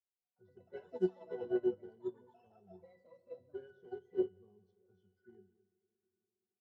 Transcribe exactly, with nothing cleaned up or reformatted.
It's already growing and expanding. There's also advanced as a trade.